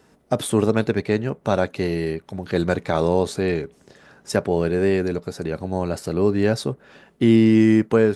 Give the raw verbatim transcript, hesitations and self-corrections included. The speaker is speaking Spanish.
absurdamente pequeño para que como que el mercado se, se apodere de, de lo que sería como la salud y eso. Y pues